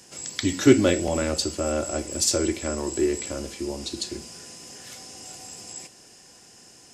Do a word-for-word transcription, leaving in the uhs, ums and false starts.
You could make one out of a, a soda can or a beer can if you wanted to.